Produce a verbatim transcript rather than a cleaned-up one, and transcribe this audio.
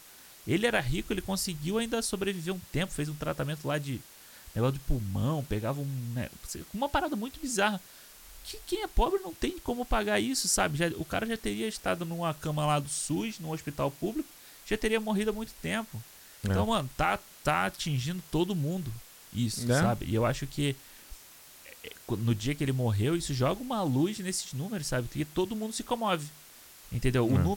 Ele era rico, ele conseguiu ainda sobreviver um tempo, fez um tratamento lá de negócio de pulmão, pegava um, né, uma parada muito bizarra. Que quem é pobre não tem como pagar isso, sabe? Já, o cara já teria estado numa cama lá do SUS, num hospital público, já teria morrido há muito tempo. É. Então, mano, tá, tá atingindo todo mundo isso, é. sabe? E eu acho que no dia que ele morreu, isso joga uma luz nesses números, sabe? Porque todo mundo se comove, entendeu? É. O número